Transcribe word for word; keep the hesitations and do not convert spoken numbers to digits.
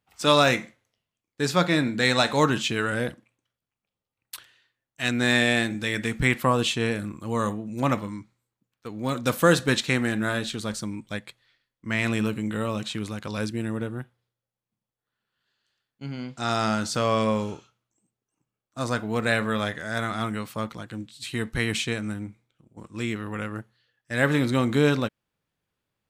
So like, this fucking they like ordered shit, right? And then they they paid for all the shit, and or one of them, the one the first bitch came in, right? She was like some like manly looking girl, like she was like a lesbian or whatever. Mm-hmm. Uh, so I was like, whatever, like I don't I don't give a fuck, like I'm just here, pay your shit, and then leave or whatever. And everything was going good, like